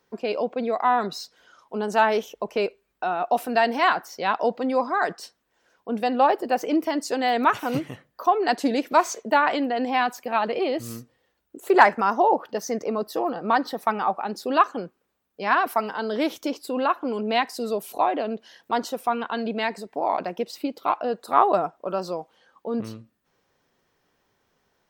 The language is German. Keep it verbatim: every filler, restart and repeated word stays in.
okay, open your arms. Und dann sage ich, okay, uh, offen dein Herz, ja, open your heart. Und wenn Leute das intentionell machen, kommt natürlich, was da in dein Herz gerade ist, mhm. vielleicht mal hoch. Das sind Emotionen. Manche fangen auch an zu lachen. Ja, fangen an richtig zu lachen und merkst du so Freude. Und manche fangen an, die merken so, boah, da gibt es viel Trau- äh, Trauer oder so. Und mhm.